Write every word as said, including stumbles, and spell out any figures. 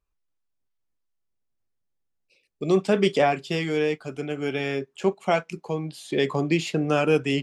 Bunun tabii ki erkeğe göre, kadına göre çok farklı kondis eee, condition'larda değiştiğini